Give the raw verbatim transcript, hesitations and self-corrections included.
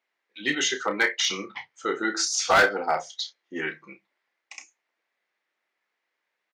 libysche Connection für höchst zweifelhaft hielten.